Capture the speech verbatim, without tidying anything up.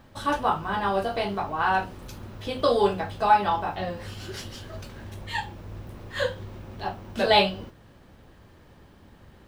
คาดหวังมากนะว่าจะเป็นแบบว่าพี่ตูนกับพี่ก้อยเนาะแบบเออแบบเพลง